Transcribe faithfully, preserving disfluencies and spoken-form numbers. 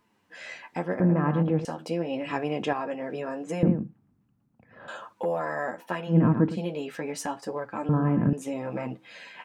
Ever imagined yourself doing, having a job interview on Zoom? Or finding an opportunity for yourself to work online on Zoom and,